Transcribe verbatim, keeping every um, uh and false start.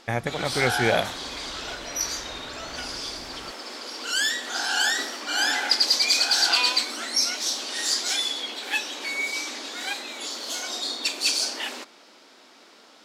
Déjate con la curiosidad.